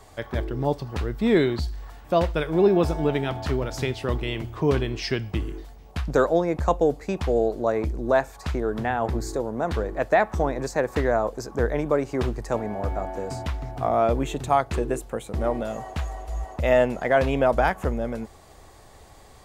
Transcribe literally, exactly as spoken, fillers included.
After multiple reviews, felt that it really wasn't living up to what a Saints Row game could and should be. There are only a couple people like left here now who still remember it. At that point, I just had to figure out, is there anybody here who could tell me more about this? Uh, we should talk to this person, they'll know. And I got an email back from them, and